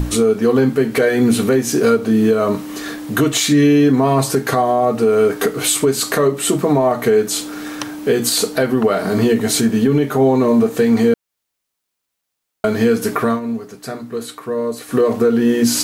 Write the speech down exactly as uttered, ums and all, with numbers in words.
The, the Olympic Games, uh, the um, Gucci, MasterCard, uh, Swiss Coop supermarkets, it's everywhere. And here you can see the unicorn on the thing here. And here's the crown with the Templars cross, fleur de lis.